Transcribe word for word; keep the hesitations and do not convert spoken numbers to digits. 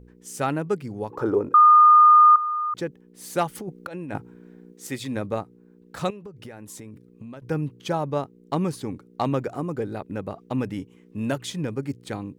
ꯁꯥꯟꯅꯕꯒꯤ ꯋꯥꯈꯜꯂꯣꯟ ꯂꯤꯆꯠ ꯁꯥꯐꯨ ꯀꯟꯅ ꯁꯤꯖꯤꯟꯅꯕ, ꯈꯪꯕ ꯒ꯭ꯌꯥꯟꯁꯤꯡ ꯃꯇꯝ ꯆꯥꯕ ꯑꯃꯁꯨꯡ ꯑꯃꯒ ꯑꯃꯒ ꯂꯥꯞꯅꯕ ꯑꯃꯗꯤ ꯅꯛꯁꯤꯟꯅꯕꯒꯤ ꯆꯥꯡ